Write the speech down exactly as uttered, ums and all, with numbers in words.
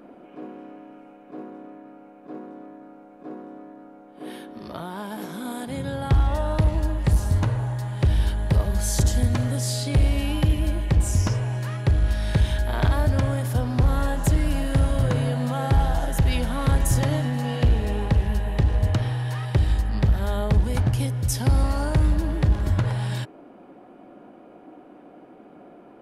My honey lost, ghost in the sheets. I know if I'm on to you, you must be haunting me. My wicked tongue